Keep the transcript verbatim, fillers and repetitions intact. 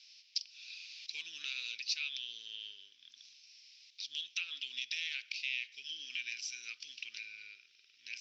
con una, diciamo, smontando un'idea che è comune nel, appunto nel, nel